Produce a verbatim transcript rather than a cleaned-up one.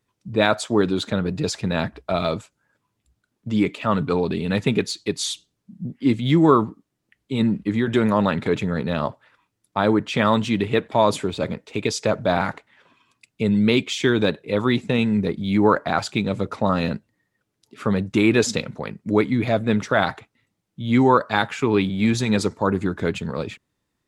that's where there's kind of a disconnect of the accountability. And I think it's, it's, if you were in, if you're doing online coaching right now, I would challenge you to hit pause for a second, take a step back, and make sure that everything that you are asking of a client from a data standpoint, what you have them track, you are actually using as a part of your coaching relationship.